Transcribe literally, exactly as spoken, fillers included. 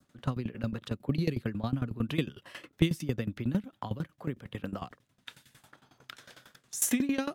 மால்டாவில் இடம்பெற்ற குடியேறிகள் மாநாடு ஒன்றில் பேசியதன் பின்னர் அவர் குறிப்பிட்டிருந்தார். சிரியா